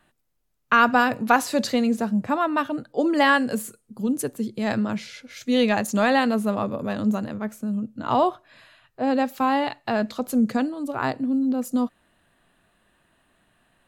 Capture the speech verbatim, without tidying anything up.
Aber was für Trainingssachen kann man machen? Umlernen ist grundsätzlich eher immer sch- schwieriger als Neulernen. Das ist aber bei unseren erwachsenen Hunden auch äh, der Fall. Äh, trotzdem können unsere alten Hunde das noch.